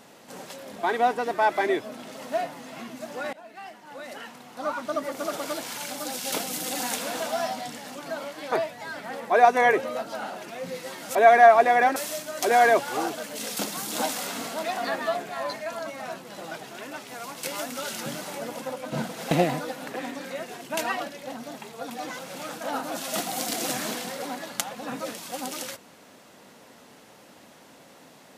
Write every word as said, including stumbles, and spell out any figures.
पानी भर जाता पा पानी अलि अझ अगाडि अलि अगाडि अलि अगाडि आउनु अलि अगाडि आऊ